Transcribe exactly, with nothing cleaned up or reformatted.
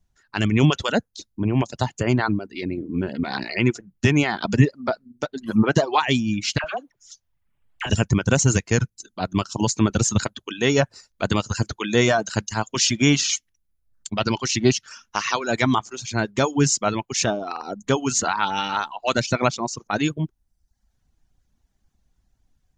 انا من يوم ما اتولدت، من يوم ما فتحت عيني على المد... يعني م... م- عيني في الدنيا، بدأ... ب... ب... لما بدأ وعي يشتغل، دخلت مدرسه، ذاكرت، بعد ما خلصت مدرسه دخلت كليه، بعد ما دخلت كليه دخلت هخش جيش، بعد ما اخش جيش هحاول اجمع فلوس عشان اتجوز، بعد ما اخش اتجوز ه- هقعد اشتغل عشان اصرف عليهم.